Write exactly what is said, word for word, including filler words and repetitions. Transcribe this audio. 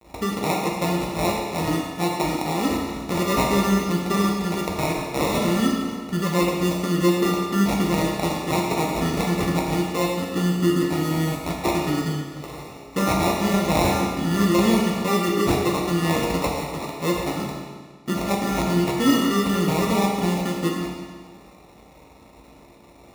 Plus auch besonders aufkommen, aufkommen kann. Also deswegen empfehle ich diese Zeit trotzdem, diese Holocaust wirklich nicht über das Gespräch offen und viele Antworten in jedem Anime zu geben. Denn auch mir war, je länger die Folge ist, desto mehr ist es aufgefressen. Ich habe mal einen Film gesehen, leider kann ich nicht wirklich